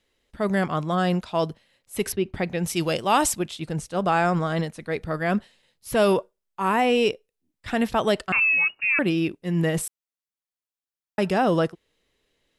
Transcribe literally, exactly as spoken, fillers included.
program online called Six-Week Pregnancy Weight Loss, which you can still buy online. It's a great program. So I kind of felt like I'm in this. I go like